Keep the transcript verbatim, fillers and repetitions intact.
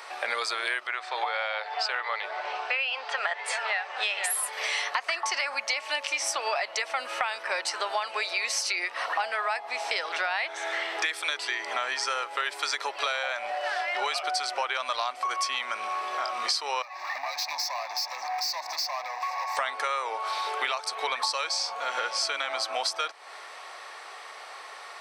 And it was a very beautiful uh, ceremony. Very intimate. Yeah. Yes. Yeah. I think today we definitely saw a different Franco to the one we're used to on a rugby field, right? Definitely. You know, he's a very physical player and he always puts his body on the line for the team, and um, we saw an emotional side, a, a softer side of, of Franco, or we like to call him Sos. Uh, his surname is Mostert.